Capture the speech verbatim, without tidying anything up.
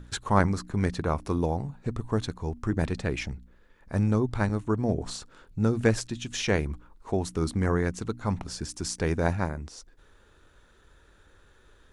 This crime was committed after long, hypocritical premeditation, and no pang of remorse, no vestige of shame caused those myriads of accomplices to stay their hands.